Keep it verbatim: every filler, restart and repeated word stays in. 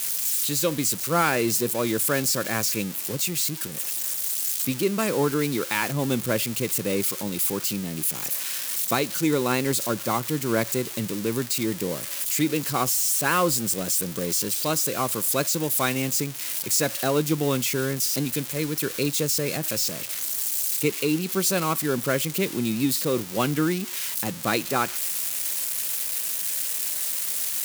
Just don't be surprised if all your friends start asking, what's your secret? Begin by ordering your at-home impression kit today for only fourteen ninety-five. Bite Clear aligners are doctor-directed and delivered to your door. Treatment costs thousands less than braces, plus they offer flexible financing, accept eligible insurance, and you can pay with your H S A F S A. Get eighty percent off your impression kit when you use code WONDERY at Byte dot com.